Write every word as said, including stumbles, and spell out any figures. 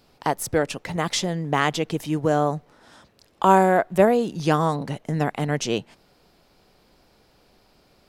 at spiritual connection, magic, if you will, are very young in their energy.